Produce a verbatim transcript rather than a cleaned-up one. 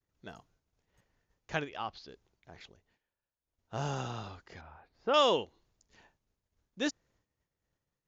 No. Kind of the opposite, actually. Oh, God. So, this